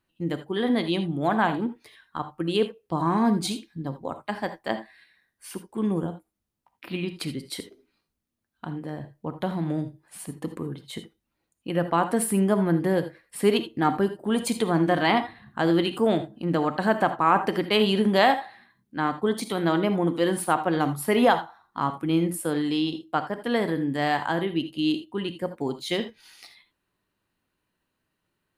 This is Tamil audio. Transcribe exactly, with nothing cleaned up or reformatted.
இந்த குள்ளநரியும் மோனாயும் அப்படியே பாஞ்சி அந்த ஒட்டகத்தை சுக்குநூறா கிழிச்சிடுச்சு. அந்த ஒட்டகமும் செத்து போயிடுச்சு. இதை பார்த்த சிங்கம் வந்து, சரி நான் போய் குளிச்சுட்டு வந்துடுறேன், அது வரைக்கும் இந்த ஒட்டகத்தை பார்த்துக்கிட்டே இருங்க, நான் குளிச்சுட்டு வந்த உடனே மூணு பேரும் சாப்பிடலாம் சரியா அப்படின்னு சொல்லி பக்கத்தில் இருந்த அருவிக்கு குளிக்க போச்சு.